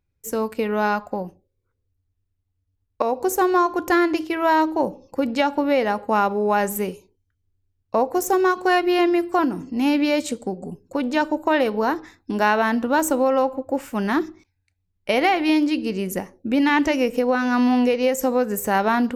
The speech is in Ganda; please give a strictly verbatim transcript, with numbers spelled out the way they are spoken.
sookerwako. Okusoma okutandikirwako kujja kubeera kwa buwaze. Okusoma kw'ebyemikono n'ebyekikugu kujja kukolebwa ng'abantu basobola okukufuna era ebyenjigiriza binaategekebwanga mu ngeri esobozesa abantu